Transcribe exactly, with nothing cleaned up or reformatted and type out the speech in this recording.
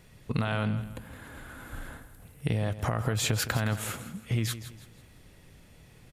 now, and yeah, Parker's just kind of, he's